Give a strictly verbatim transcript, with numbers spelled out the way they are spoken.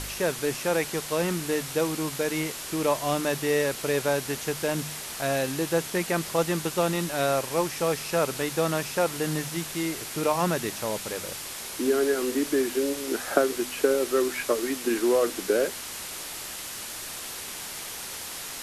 شب شرک قائم لدورو بری تورا آمده پریود چتن لدسته کم خادم بزانین روشا شر میدان شر لنزیکی تورا آمده چوا پریود یعنی ام دی بیجن هر دچه روشاوی دجوار دبه